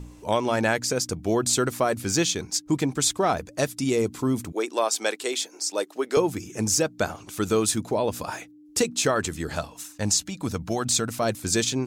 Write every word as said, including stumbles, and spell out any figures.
Online access to board-certified physicians who can prescribe F D A-approved weight loss medications like Wegovy and Zepbound for those who qualify. Take charge of your health and speak with a board-certified physician